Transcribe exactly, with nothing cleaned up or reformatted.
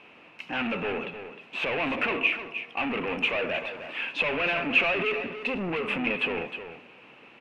and the board. So I'm a coach. I'm going to go and try that. So I went out and tried it. It didn't work for me at all.